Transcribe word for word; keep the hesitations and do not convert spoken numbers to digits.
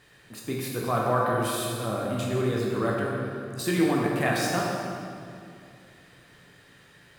speaks to Clive Barker's uh, ingenuity as a director. The studio wanted to cast stunt